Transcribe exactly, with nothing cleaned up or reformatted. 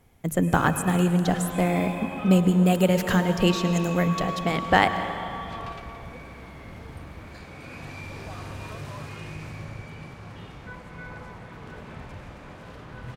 and thoughts, not even just their maybe negative connotation in the word judgment, but